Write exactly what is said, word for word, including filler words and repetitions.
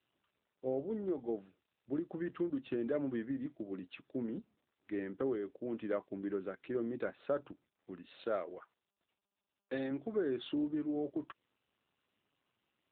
Obunnyogovu buli ku bitundu kyenda mu bibiri ku buli kikumi ng'empewo ekuntira ku mbiro za kilomita ssatu buli ssaawa. Enkuba esuubirwa okutu